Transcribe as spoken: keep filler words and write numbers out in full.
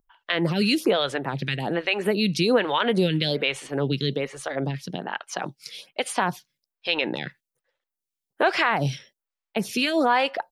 and how you feel is impacted by that. And the things that you do and want to do on a daily basis and a weekly basis are impacted by that. So it's tough. Hang in there. Okay. I feel like